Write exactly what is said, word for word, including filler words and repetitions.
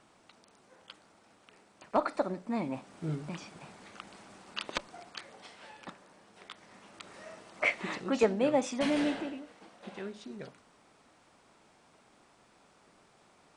ボックスとか塗ってないよね。うん。ないしね。これじゃ目が白目向いてるよ。めっちゃ美味しいんだ。